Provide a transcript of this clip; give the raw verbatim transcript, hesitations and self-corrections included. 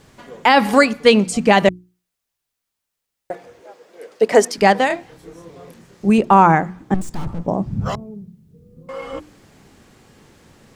everything together. Because together, we are unstoppable.